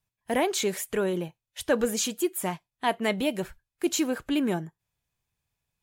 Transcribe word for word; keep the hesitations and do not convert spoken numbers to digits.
Раньше их строили, чтобы защититься от набегов кочевых племен.